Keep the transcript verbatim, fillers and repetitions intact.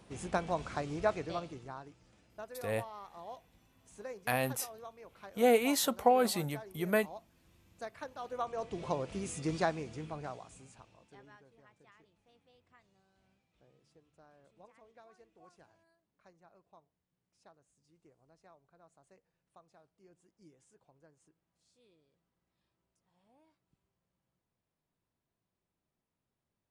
你是单矿开，你一定要给对方一点压力。那这边的话，哦 ，Slay 已经看到对方没有开 ，Yeah, it's surprising you you meant。在看到对方没有堵口的第一时间，下面已经放下瓦斯场了。这个一个非常正确。飞飞看呢？对，现在王虫应该会先躲起来，看一下二矿下的时机点哦。那现在我们看到 Sase 放下的第二只也是狂战士。是。